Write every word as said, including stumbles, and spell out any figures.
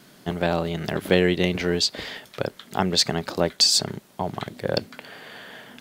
Valley, and they're very dangerous, but I'm just gonna collect some. Oh my god,